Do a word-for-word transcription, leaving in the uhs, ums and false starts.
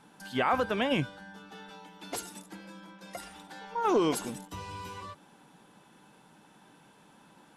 Guiava também? Maluco.